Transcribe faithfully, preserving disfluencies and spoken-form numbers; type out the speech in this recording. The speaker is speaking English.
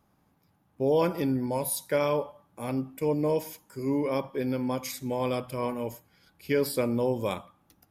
Born in Moscow, Antonov grew up in the much smaller town of Kirsanova.